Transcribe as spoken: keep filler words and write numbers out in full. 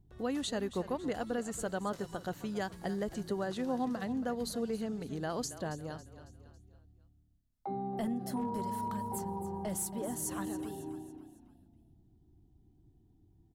ويشارككم بأبرز الصدمات الثقافية التي تواجههم عند وصولهم إلى أستراليا. أنتم برفقة إس بي إس عربي.